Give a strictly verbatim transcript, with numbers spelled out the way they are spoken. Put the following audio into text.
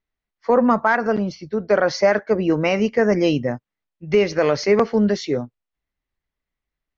Forma part de l'Institut de Recerca Biomèdica de Lleida des de la seva fundació.